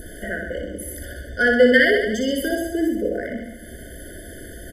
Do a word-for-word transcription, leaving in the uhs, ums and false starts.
happens. On the night Jesus was born,